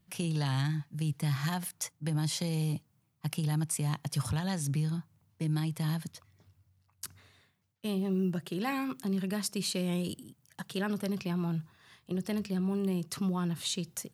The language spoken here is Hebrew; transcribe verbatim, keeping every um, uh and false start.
קהילה, והתאהבת במה שהקהילה מציעה. את יכולה להסביר במה התאהבת? בקהילה אני הרגשתי שהקהילה נותנת לי המון. היא נותנת לי המון תמורה נפשית.